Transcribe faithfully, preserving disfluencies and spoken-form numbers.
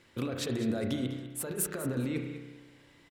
ನಿರ್ಲಕ್ಷ್ಯದಿಂದಾಗಿ ಸರಿಸ್ಕಾದಲ್ಲಿ